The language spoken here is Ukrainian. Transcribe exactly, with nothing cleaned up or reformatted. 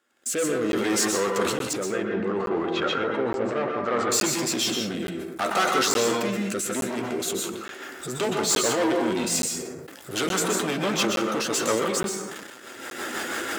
Силою єврейського торгівця Лейба Беруховича, якого забрав одразу сім тисяч рублів, а також золотий та срібний посуд. Здобич сховали у лісі. Вже наступної ночі Аркуша з товариством